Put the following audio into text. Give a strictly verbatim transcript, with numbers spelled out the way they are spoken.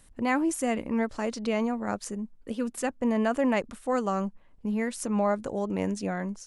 But now he said, in reply to Daniel Robson, that he would step in another night before long and hear some more of the old man's yarns.